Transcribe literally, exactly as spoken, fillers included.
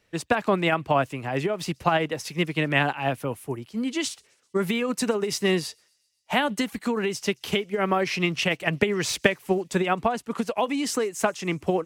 Just back on the umpire thing, Hayes, you obviously played a significant amount of A F L footy. Can you just reveal to the listeners how difficult it is to keep your emotion in check and be respectful to the umpires? Because obviously it's such an important